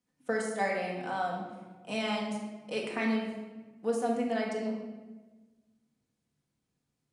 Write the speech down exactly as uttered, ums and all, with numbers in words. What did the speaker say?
first starting, um, and it kind of was something that I didn't